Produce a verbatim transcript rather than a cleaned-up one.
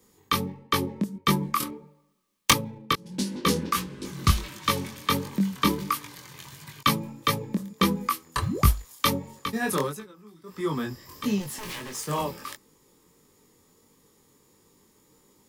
现在走的这个路都比我们第一次来的时候